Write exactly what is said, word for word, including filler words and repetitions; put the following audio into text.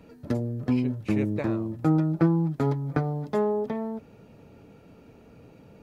shift, shift down.